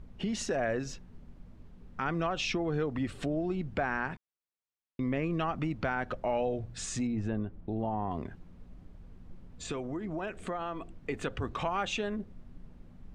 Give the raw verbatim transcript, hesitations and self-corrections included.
He says, I'm not sure he'll be fully back. He may not be back all season long. So we went from it's a precaution